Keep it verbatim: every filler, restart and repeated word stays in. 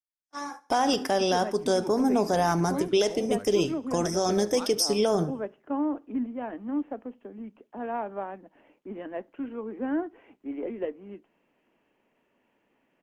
Πάλι καλά που το επόμενο γράμμα τη βλέπει μικρή, κορδώνεται και ψηλώνει.